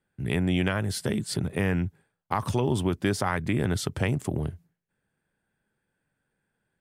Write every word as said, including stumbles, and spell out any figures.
in the United States. And, and I'll close with this idea, and it's a painful one.